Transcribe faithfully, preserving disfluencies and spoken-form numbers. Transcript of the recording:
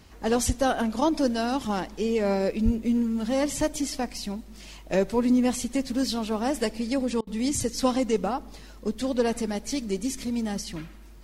Alors c'est un, un grand honneur et euh, une, une réelle satisfaction euh, pour l'Université Toulouse Jean Jaurès d'accueillir aujourd'hui cette soirée débat autour de la thématique des discriminations.